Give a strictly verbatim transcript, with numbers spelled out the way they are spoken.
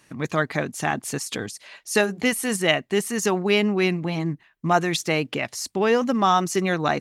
with our code Sad Sisters. So this is it. This is a win-win-win Mother's Day gift. Spoil the moms in your life